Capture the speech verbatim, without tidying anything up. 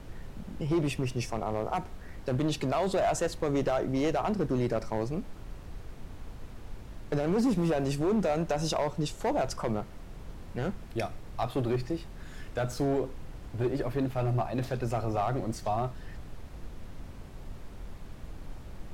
hebe ich mich nicht von anderen ab. Dann bin ich genauso ersetzbar wie, da, wie jeder andere Dulli da draußen. Und dann muss ich mich ja nicht wundern, dass ich auch nicht vorwärts komme. Ne? Ja, absolut richtig. Dazu will ich auf jeden Fall nochmal eine fette Sache sagen, und zwar